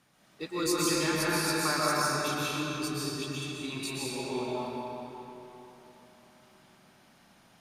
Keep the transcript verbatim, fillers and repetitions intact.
It was the gymnastics class that she was decision to be in school.